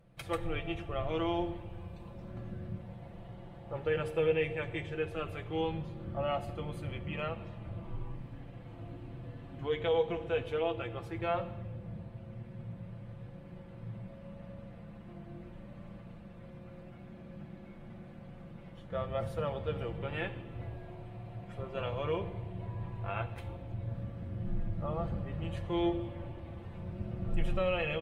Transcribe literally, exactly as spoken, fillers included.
Svaknu jedničku nahoru. Mám tady nastavených nějakých šedesát sekund, ale já si to musím vypínat. Dvojka okruh, to je čelo, to je klasika. Čekáme, až se nám otevře úplně. Šleze nahoru. Tak. A jedničku. Tím, že tam